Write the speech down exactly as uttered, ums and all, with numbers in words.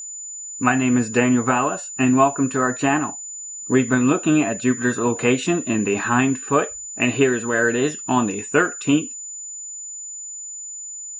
My name is Daniel Vallis, and welcome to our channel. We've been looking at Jupiter's location in the hind foot, and here's where it is on the thirteenth.